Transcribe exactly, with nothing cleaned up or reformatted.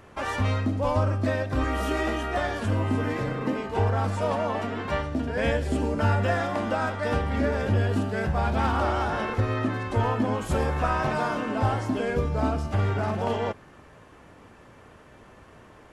Porque tú hiciste sufrir mi corazón, es una deuda que tienes que pagar, como se pagan las deudas del amor.